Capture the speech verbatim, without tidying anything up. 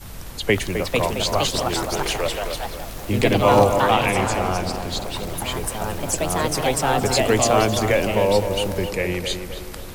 It's patreon dot com slash you can get involved at any time. It's a great time. It's a great time. It's a great time to get involved with some big games.